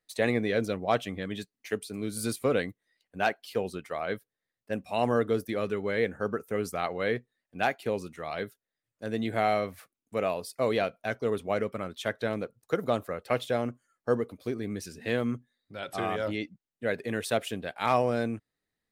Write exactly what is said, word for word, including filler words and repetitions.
standing in the end zone watching him. He just trips and loses his footing, and that kills a drive. Then Palmer goes the other way, and Herbert throws that way, and that kills a drive. And then you have, what else? Oh, yeah, Eckler was wide open on a check down that could have gone for a touchdown. Herbert completely misses him. That too, um, yeah. He, right, the interception to Allen.